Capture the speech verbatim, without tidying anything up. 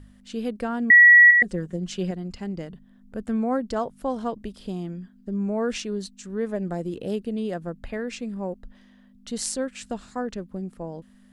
She had gone further than she had intended, but the more doubtful help became, the more she was driven by the agony of a perishing hope to search the heart of Wingfold.